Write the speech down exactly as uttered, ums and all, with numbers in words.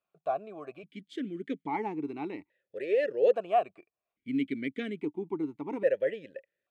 தண்ணி ஒழுகி கிச்சன் முழுக்க பாழாகிறதுனால ஒரே ரோதனையா இருக்கு. இன்னைக்கு மெக்கானிக்க கூப்பிடுறது தவிர வேற வழி இல்ல.